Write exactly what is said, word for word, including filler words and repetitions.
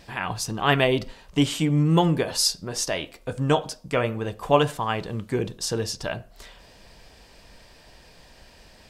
house, and I made the humongous mistake of not going with a qualified and good solicitor.